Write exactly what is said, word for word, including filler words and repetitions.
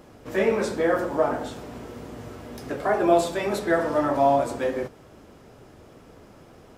Famous barefoot runners. The, probably the most famous barefoot runner of all is a baby.